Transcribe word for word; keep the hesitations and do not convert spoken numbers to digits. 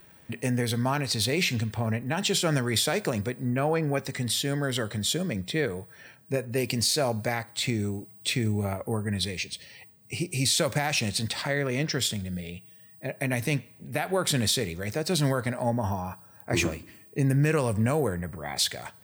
And there's a monetization component, not just on the recycling, but knowing what the consumers are consuming too, that they can sell back to to uh, organizations. He, he's so passionate. It's entirely interesting to me. And, and I think that works in a city, right? That doesn't work in Omaha, actually, mm-hmm. in the middle of nowhere, Nebraska.